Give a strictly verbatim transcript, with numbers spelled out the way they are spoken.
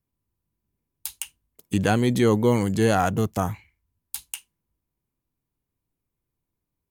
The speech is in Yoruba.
Ìdá méjì ọgọ́rùn-ún jẹ́ àádọ́ta.